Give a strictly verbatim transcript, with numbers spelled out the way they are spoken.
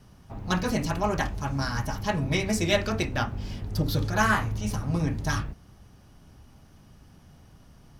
มันก็เห็นชัดว่าเราดัดฟันมาจ้ะถ้าหนูไม่ไม่ซีเรียสก็ติดแบบถูกสุดก็ได้ที่ สามหมื่น จ้ะ